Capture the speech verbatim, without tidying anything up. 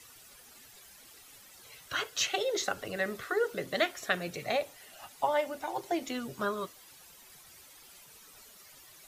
If I change something, an improvement, the next time I did it, I would probably do my little